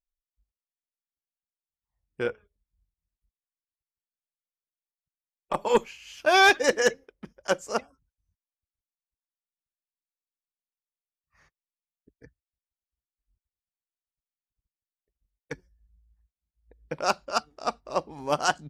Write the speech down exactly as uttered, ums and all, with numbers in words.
Ja. Oh, shit! Also, oh Mann.